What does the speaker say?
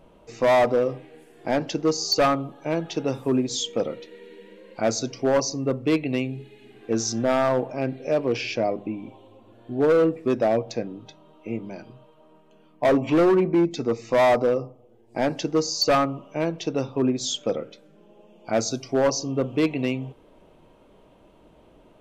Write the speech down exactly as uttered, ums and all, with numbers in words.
Father, and to the Son, and to the Holy Spirit, as it was in the beginning, is now, and ever shall be, world without end. Amen. All glory be to the Father, and to the Son, and to the Holy Spirit, as it was in the beginning,